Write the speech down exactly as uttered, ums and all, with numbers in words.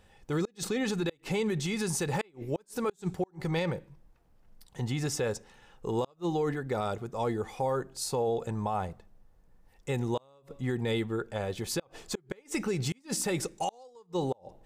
The religious leaders of the day came to Jesus and said, hey, what's the most important commandment? And Jesus says, love the Lord your God with all your heart, soul, and mind, and love your neighbor as yourself. So basically, Jesus takes all of the law